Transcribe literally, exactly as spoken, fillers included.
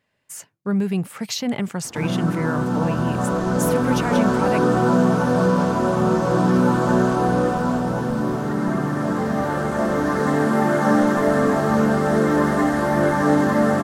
removing friction and frustration for your employees, supercharging product.